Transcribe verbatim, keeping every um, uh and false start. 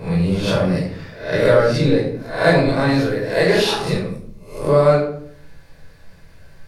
when you shot me, I guarantee, like, I don't know, I guess, well,